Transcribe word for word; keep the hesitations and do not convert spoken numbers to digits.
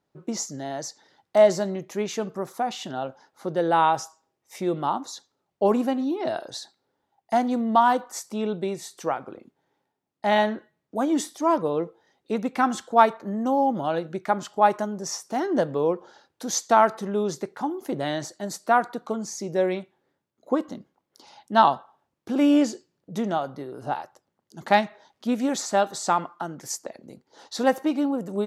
business as a nutrition professional for the last few months or even years, and you might still be struggling. And when you struggle, it becomes quite normal, it becomes quite understandable to start to lose the confidence and start to consider quitting. Now, please do not do that, okay? Give yourself some understanding. So let's begin with, with